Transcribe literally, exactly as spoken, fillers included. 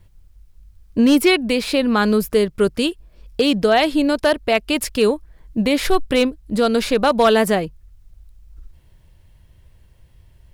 নিজের দেশের মানুষদের প্রতি এই দয়াহীনতার প্যাকেজকেও দেশপ্রেম জনসেবা বলা যায়।